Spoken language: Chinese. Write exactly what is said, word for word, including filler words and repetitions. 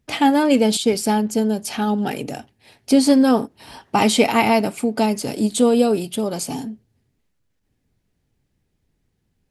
它那里的雪山真的超美的，就是那种白雪皑皑的覆盖着一座又一座的山。